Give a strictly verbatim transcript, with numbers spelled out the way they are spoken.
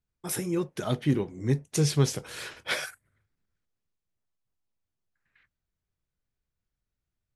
ませんよってアピールをめっちゃしました。